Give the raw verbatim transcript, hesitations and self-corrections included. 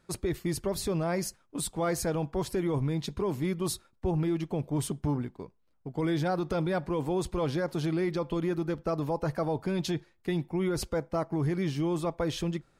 os perfis profissionais, os quais serão posteriormente providos por meio de concurso público. O colegiado também aprovou os projetos de lei de autoria do deputado Walter Cavalcante, que inclui o espetáculo religioso A Paixão de